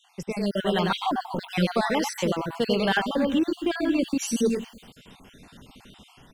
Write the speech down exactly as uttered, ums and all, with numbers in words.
Estende la mano con el cual se va a celebrar la liturgia del diecisiete.